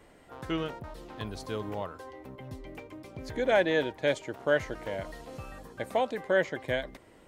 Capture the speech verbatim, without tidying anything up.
coolant, and distilled water. It's a good idea to test your pressure cap. A faulty pressure cap